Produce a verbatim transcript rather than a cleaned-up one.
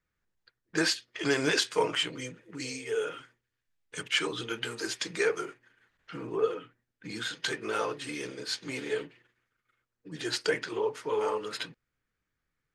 this, and in this function, we, we uh, have chosen to do this together through uh, the use of technology in this medium. We just thank the Lord for allowing us to